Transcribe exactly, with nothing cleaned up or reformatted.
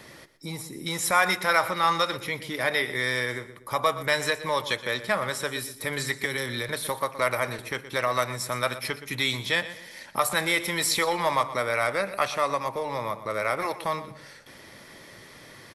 İnsani tarafını anladım çünkü hani e, kaba bir benzetme olacak belki ama mesela biz temizlik görevlilerine sokaklarda hani çöpleri alan insanlara çöpçü deyince aslında niyetimiz şey olmamakla beraber aşağılamak olmamakla beraber o ton